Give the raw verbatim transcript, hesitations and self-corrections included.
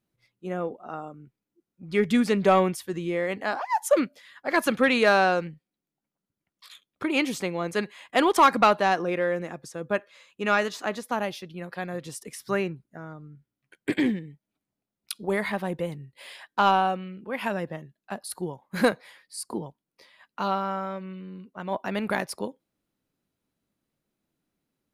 you know, um, your do's and don'ts for the year. And uh, I got some, I got some pretty, um, pretty interesting ones. And, and we'll talk about that later in the episode. But, you know, I just, I just thought I should, you know, kind of just explain, um, where have I been? Um, where have I been? Uh, school, school. Um, I'm, I'm in grad school.